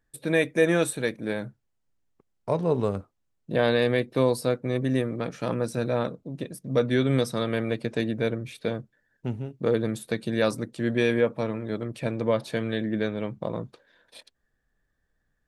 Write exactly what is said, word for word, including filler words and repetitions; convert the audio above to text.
Üstüne ekleniyor sürekli. Allah Allah. Yani emekli olsak ne bileyim ben şu an mesela ge- diyordum ya sana memlekete giderim işte. Hı hı. Böyle müstakil yazlık gibi bir ev yaparım diyordum. Kendi bahçemle ilgilenirim falan.